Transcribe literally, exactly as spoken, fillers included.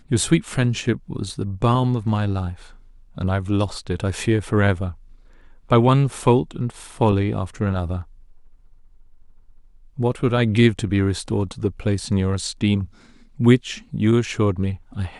Your sweet friendship was the balm of my life, and I've lost it, I fear, forever, by one fault and folly after another. What would I give to be restored to the place in your esteem, which, you assured me, I